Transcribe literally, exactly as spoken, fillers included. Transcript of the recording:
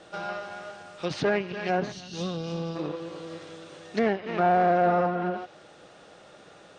حسین است و نعمت